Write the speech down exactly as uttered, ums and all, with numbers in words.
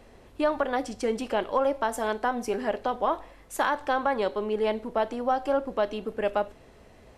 yang pernah dijanjikan oleh pasangan Tamzil Hartopo saat kampanye pemilihan Bupati Wakil Bupati beberapa